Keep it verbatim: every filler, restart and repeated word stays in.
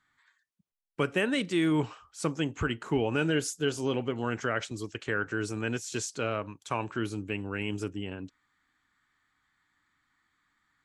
But then they do something pretty cool. And then there's there's a little bit more interactions with the characters. And then it's just um, Tom Cruise and Ving Rhames at the end.